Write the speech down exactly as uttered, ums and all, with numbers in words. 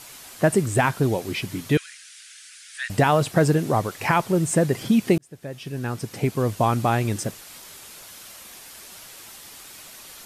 That's exactly what we should be doing. Dallas President Robert Kaplan said that he thinks the Fed should announce a taper of bond buying in September.